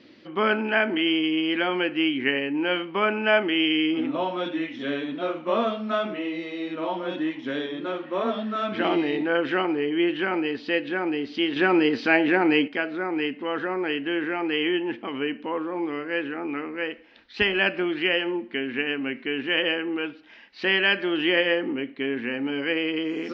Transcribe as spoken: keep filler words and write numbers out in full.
Bon ami, l'homme dit que j'ai neuf bons amis. L'on me dit que j'ai neuf bons amis. L'on me dit que j'ai neuf bons amis. J'en ai neuf, j'en ai huit, j'en ai sept, j'en ai six, j'en ai cinq, j'en ai quatre, j'en ai trois, j'en ai deux, j'en ai une, j'en vais pas, j'en aurai, j'en aurai. C'est la douzième que j'aime, que j'aime. C'est la douzième que j'aimerai.